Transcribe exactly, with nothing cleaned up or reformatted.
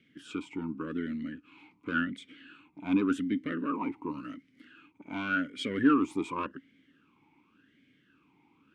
sister and brother and my parents, and it was a big part of our life growing up. Uh, so here was this opportunity.